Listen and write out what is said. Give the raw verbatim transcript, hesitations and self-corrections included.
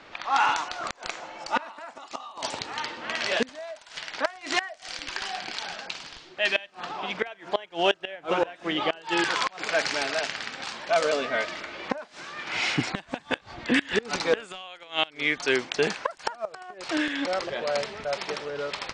Hey, man, can you grab your plank of wood there and put it back where you got it, dude? Just one sec, man. That, that really hurt. This is all going on YouTube, too. Oh, shit. Grab the flag. Got to get rid of.